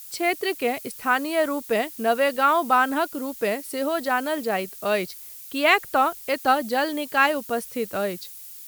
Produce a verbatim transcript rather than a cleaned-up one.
क्षेत्रकेँ स्थानीय रूपेँ नवेगाँव बान्हक रूपेँ सेहो जानल जाइत अछि किएक तँ एतय जल निकाय उपस्थित अछि।